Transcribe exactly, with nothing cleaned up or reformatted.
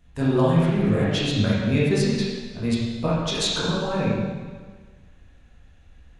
The lively wretch has made me a visit, and is but just gone away.